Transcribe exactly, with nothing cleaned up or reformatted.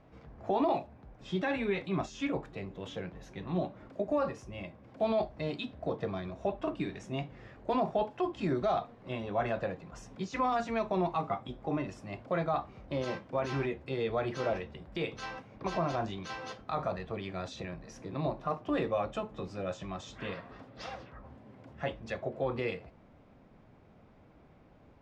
この左上、今白く点灯してるんですけども、ここはですね、このいっこ手前のホット Q ですね。このホット Q が割り当てられています。一番初めはこの赤いっこめですね。これが割り振れ、えー、割り振られていて、まあ、こんな感じに赤でトリガーしてるんですけども、例えばちょっとずらしまして、はい、じゃあここで、